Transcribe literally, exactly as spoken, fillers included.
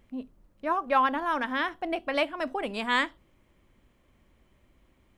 นี่ยอกย้อนนะเรานะฮะเป็นเด็กเป็นเล็กทำไมพูดอย่างนี้ฮะ